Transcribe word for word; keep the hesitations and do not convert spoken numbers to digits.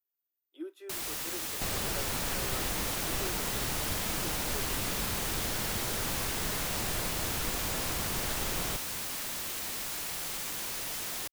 YouTube とテレビとの